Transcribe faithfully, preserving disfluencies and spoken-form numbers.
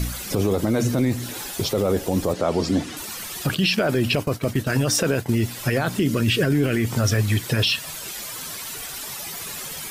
ezt a dolgot megnehezíteni, és legalább egy ponttal távozni. A kisvárdai csapatkapitány azt szeretné, a játékban is előrelépne az együttes.